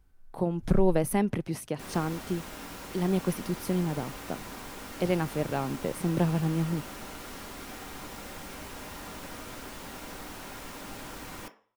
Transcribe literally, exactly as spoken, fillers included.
con prove sempre più schiaccianti, la mia costituzione inadatta. Elena Ferrante sembrava la mia amica.